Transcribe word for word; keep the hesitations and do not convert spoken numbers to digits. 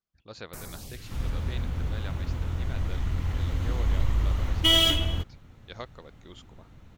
lasevad ennast eksitada peenetel väljamaistel nimedel, mille teooria tulevad hästi ja hakkavadki uskuma.